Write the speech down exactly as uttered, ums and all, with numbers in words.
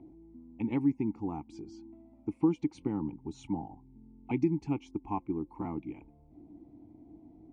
And everything collapses. The first experiment was small. I didn't touch the popular crowd yet.